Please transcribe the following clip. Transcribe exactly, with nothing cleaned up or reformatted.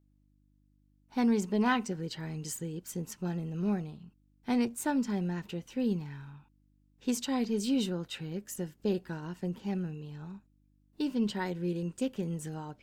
Henry's been actively trying to sleep since one in the morning, and it's sometime after three now. He's tried his usual tricks of bake-off and chamomile, even tried reading Dickens of all